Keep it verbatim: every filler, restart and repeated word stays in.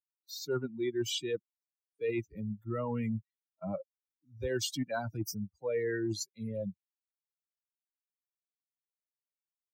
servant leadership, faith, and growing uh, their student athletes and players. And